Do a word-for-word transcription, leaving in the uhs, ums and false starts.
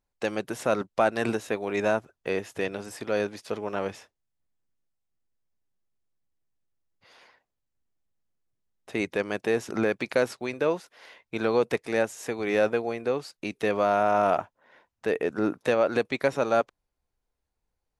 te metes al panel de seguridad, este, no sé si lo hayas visto alguna vez. Sí, te metes, le picas Windows y luego tecleas seguridad de Windows y te va, te, el- te va, le picas a la